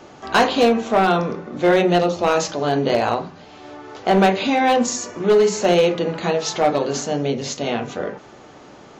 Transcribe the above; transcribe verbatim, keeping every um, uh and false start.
I came from very middle-class Glendale, and my parents really saved and kind of struggled to send me to Stanford.